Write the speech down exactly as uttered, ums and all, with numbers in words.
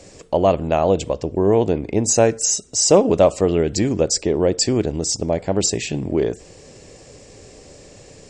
a lot of knowledge about the world and insights. So without further ado, let's get right to it and listen to my conversation with